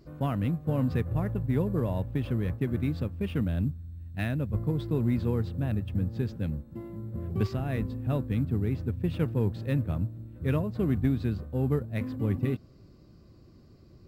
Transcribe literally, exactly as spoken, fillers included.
Farming forms a part of the overall fishery activities of fishermen and of a coastal resource management system. Besides helping to raise the fisherfolk's income, it also reduces over-exploitation.